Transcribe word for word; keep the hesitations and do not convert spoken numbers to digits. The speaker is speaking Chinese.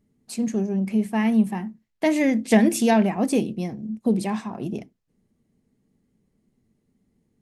清楚的时候，你可以翻一翻，但是整体要了解一遍会比较好一点。